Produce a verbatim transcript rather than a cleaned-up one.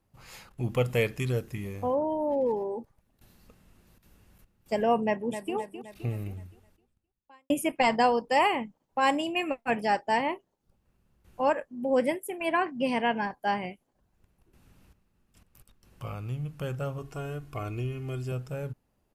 ऊपर तैरती रहती है। ओ, चलो अब मैं पूछती हूँ। हम्म। पानी से पैदा होता है, पानी में मर जाता है, और भोजन से मेरा गहरा नाता है। पानी में पैदा होता है, पानी में मर जाता है,